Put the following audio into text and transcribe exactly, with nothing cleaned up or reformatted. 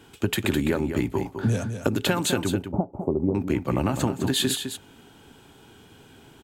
particularly young people. Yeah. And the town centre was packed full of young people, and I thought, well, this is